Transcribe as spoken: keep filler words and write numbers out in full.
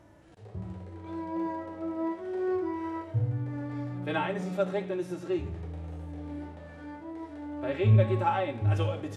Wenn der eine sie verträgt, dann ist es Regen. Bei Regen, da geht er ein. Also